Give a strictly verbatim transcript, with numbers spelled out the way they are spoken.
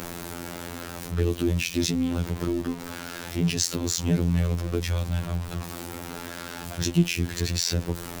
Bylo tu jen čtyři míle po proudu, jenže z toho směru nejelo vůbec žádné auto. Řidiči, kteří se po